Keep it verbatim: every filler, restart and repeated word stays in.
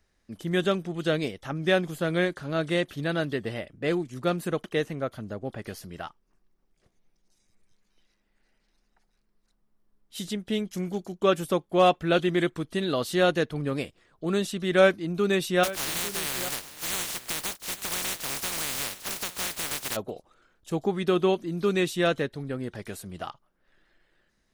김여정 부부장이 담대한 구상을 강하게 비난한 데 대해 매우 유감스럽게 생각한다고 밝혔습니다. 시진핑 중국 국가주석과 블라디미르 푸틴 러시아 대통령이 오는 십일월 인도네시아 인도네시아라고 조코 위도도 인도네시아 대통령이 밝혔습니다.